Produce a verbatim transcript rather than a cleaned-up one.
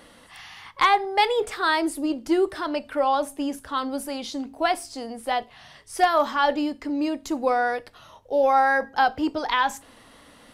And many times we do come across these conversation questions that, so how do you commute to work? Or uh, people ask,